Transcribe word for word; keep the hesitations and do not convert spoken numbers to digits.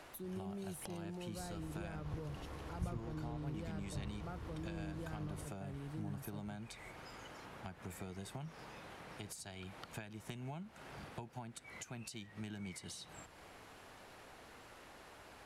not apply a piece of uh, fluorocarbon. You can use any uh, kind of uh, monofilament. I prefer this one. It's a fairly thin one, zero point two zero millimeters.